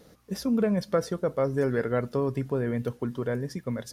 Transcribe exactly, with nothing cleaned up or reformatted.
Es un gran espacio capaz de albergar todo tipo de eventos culturales y comerciales.